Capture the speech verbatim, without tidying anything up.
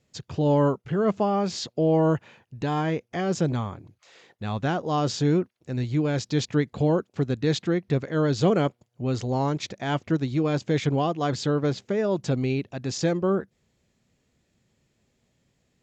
chlorpyrifos or diazinon. Now, that lawsuit in the U S District Court for the District of Arizona was launched after the U S Fish and Wildlife Service failed to meet a December